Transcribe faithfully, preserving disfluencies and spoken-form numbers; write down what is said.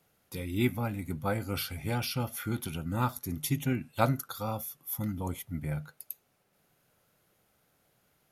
Der jeweilige bayerische Herrscher führte danach den Titel Landgraf von Leuchtenberg.